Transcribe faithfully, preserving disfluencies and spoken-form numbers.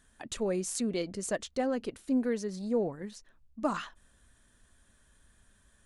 A toy suited to such delicate fingers as yours? Bah!